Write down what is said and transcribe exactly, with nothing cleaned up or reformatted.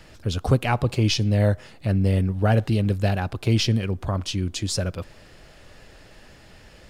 There's a quick application there, and then right at the end of that application, it'll prompt you to set up a